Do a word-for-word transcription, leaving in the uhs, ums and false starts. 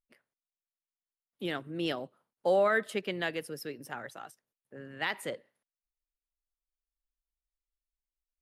you know, meal, or chicken nuggets with sweet and sour sauce. That's it.